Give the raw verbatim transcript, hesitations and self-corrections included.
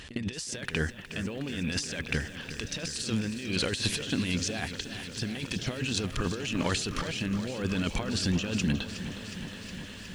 In this sector, and only in this sector, the tests of the news are sufficiently exact to make the charges of perversion or suppression more than a partisan judgment.